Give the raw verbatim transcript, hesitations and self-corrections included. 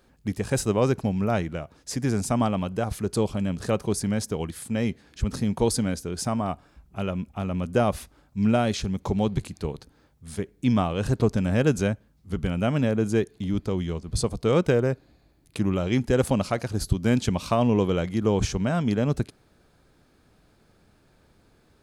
להתייחס לדבר הזה כמו מלאי, סיטיזן שמה על המדף לצורך העניין, בתחילת כל סמסטר, או לפני שמתחילים כל סמסטר, היא שמה על, על המדף מלאי של מקומות בכיתות, ואם מערכת לא תנהל את זה, ובן אדם מנהל את זה, יהיו טעויות. ובסוף הטעויות האלה, כאילו להרים טלפון אחר כך לסטודנט שמכרנו לו ולהגיד לו, שומע, מילאנו את הכיתות,